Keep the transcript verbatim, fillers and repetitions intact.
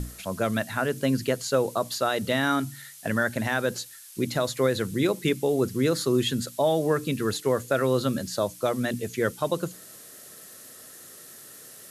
government. How did things get so upside down? At American Habits, we tell stories of real people with real solutions, all working to restore federalism and self-government. If you're a public official,